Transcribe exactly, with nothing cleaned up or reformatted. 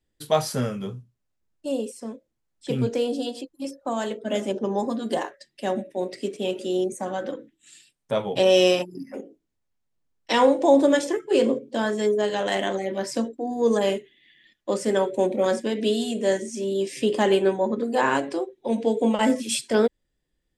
passando. Isso. Tipo, Em- tem gente que escolhe, por exemplo, o Morro do Gato, que é um ponto que tem aqui em Salvador. Tá bom. É, é um ponto mais tranquilo. Então, às vezes, a galera leva seu cooler, ou se não, compram as bebidas e fica ali no Morro do Gato, um pouco mais distante.